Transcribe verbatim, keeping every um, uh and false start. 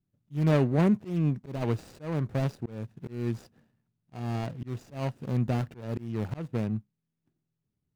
you know, one thing that I was so impressed with is uh, yourself and Doctor Eddie, your husband,